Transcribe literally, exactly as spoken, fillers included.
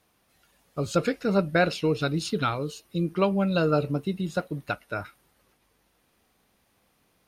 Els efectes adversos addicionals inclouen la dermatitis de contacte.